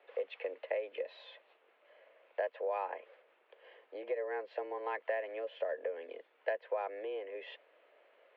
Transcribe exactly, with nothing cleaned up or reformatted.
It's contagious. That's why. You get around someone like that and you'll start doing it. That's why men who